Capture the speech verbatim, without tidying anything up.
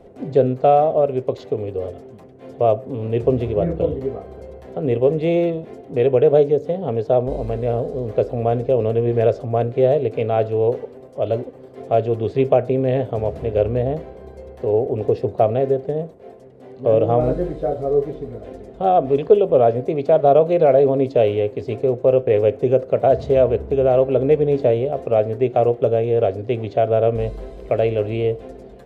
जनता और विपक्ष के उम्मीदवार, तो आप निरुपम जी की बात करें। हाँ, निरुपम जी मेरे बड़े भाई जैसे हैं, हमेशा मैंने उनका सम्मान किया, उन्होंने भी मेरा सम्मान किया है। लेकिन आज वो अलग, आज वो दूसरी पार्टी में है, हम अपने घर में हैं, तो उनको शुभकामनाएं देते हैं। और हम विचारधाराओं की हाँ बिल्कुल, राजनीतिक विचारधाराओं की लड़ाई होनी चाहिए। किसी के ऊपर व्यक्तिगत कटाक्ष या व्यक्तिगत आरोप लगने भी नहीं चाहिए। आप राजनीतिक आरोप लगाइए, राजनीतिक विचारधारा में लड़ाई लड़िए,